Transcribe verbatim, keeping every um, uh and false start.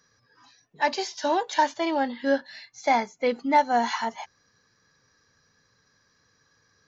I just don't trust anyone who says they've never had